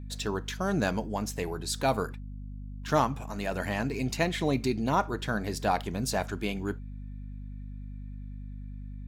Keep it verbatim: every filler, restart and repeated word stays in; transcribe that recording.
to return them once they were discovered. Trump, on the other hand, intentionally did not return his documents after being re-